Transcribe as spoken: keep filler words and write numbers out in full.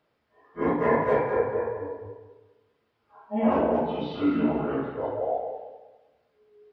那我就随便回去了。